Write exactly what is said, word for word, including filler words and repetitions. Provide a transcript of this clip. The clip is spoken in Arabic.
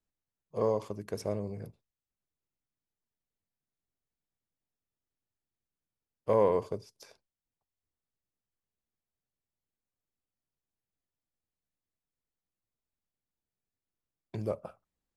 اه خد الكاس عالم من غانا. اه اه خدت. لا.